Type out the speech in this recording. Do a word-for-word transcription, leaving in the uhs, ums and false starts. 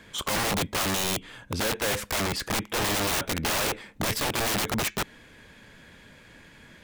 s komoditami, s é té efkami, s kryptomenami a tak ďalej. Nechcem to mať akoby špe-